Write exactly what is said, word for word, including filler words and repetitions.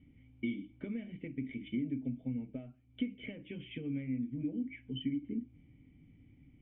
Et, comme elle restait pétrifiée, ne comprenant pas « Quelle créature surhumaine êtes-vous donc ?» poursuivit-il.